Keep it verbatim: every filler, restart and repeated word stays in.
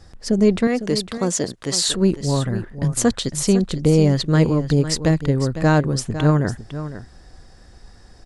So they drank so this they drank pleasant, this sweet this water, sweet water, and such it and seemed such to be as might well be expected where God was the donor.